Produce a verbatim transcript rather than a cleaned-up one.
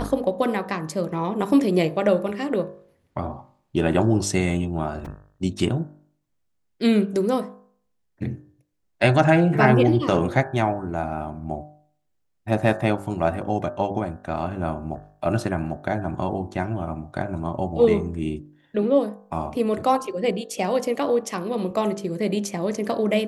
không có quân nào cản trở nó nó không thể nhảy qua đầu con khác được. Ờ, vậy là giống quân xe nhưng mà đi chéo. Ừ, đúng rồi. Ừ. Em có thấy Và hai miễn quân là tượng khác nhau là một theo theo theo phân loại theo ô bàn ô của bàn cờ, hay là một ở nó sẽ nằm một cái nằm ở ô trắng và một cái nằm ở ô màu ừ, đen thì đúng rồi. ờ Thì một con chỉ có thể đi chéo ở trên các ô trắng và một con thì chỉ có thể đi chéo ở trên các ô đen.